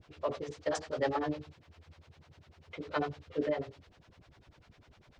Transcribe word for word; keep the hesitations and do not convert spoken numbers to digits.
People is just for the money to come to them.